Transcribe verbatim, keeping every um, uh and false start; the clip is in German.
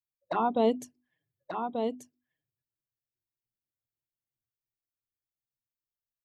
Arbeit, Arbeit.